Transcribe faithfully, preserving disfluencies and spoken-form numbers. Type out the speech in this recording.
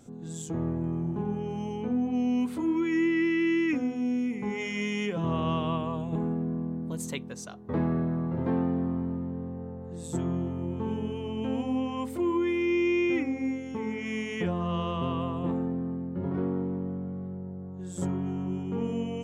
So we are. Let's take this up. So we are. So